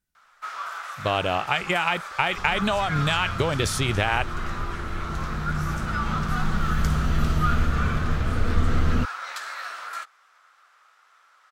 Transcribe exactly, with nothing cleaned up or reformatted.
But, uh, I, yeah, I, I, I know I'm not going to see that.